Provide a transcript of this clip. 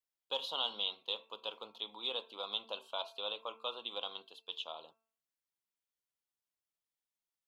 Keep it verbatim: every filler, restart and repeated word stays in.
Personalmente, poter contribuire attivamente al festival è qualcosa di veramente speciale.